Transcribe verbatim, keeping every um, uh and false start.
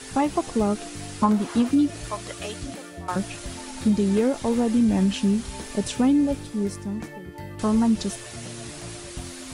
five o'clock on the evening of the eighteenth of March, in the year already mentioned, a train left Euston Station for Manchester.